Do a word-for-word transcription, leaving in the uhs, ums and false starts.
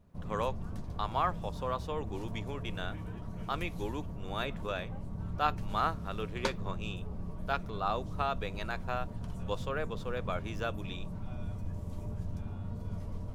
ধৰক আমাৰ সচৰাচৰ গৰু বিহুৰ দিনা আমি গৰুক নোৱাই ধুৱাই তাক মাহ হালধিৰে ঘঁহি তাক লাও খা বেঙেনা খা বছৰে বছৰে বাঢ়ি যা বুলি